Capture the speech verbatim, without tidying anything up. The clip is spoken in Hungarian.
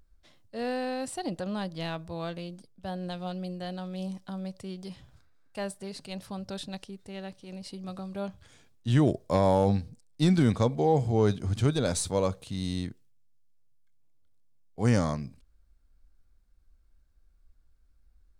Ö, szerintem nagyjából így benne van minden, ami, amit így kezdésként fontosnak ítélek én is így magamról. Jó, uh, induljunk abból, hogy, hogy hogyan lesz valaki olyan